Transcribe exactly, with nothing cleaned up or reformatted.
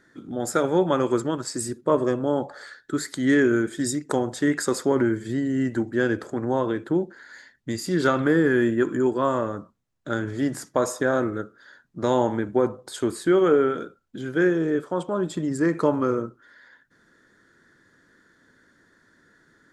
Mon cerveau, malheureusement, ne saisit pas vraiment tout ce qui est euh, physique quantique, que ce soit le vide ou bien les trous noirs et tout. Mais si jamais euh, il y, il y aura un, un vide spatial dans mes boîtes de chaussures, euh, je vais franchement l'utiliser comme, euh,